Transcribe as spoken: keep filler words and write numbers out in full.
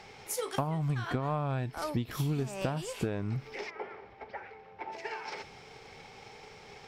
Oh mein Gott, okay. Wie cool ist das denn?